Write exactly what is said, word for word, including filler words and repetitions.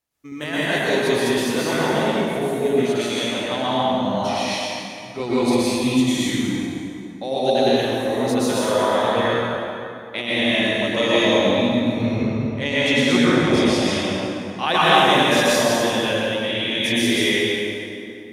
Meta existence goes into all the different forces that are out there and what they own. And to your point, I think that's something that the N C A A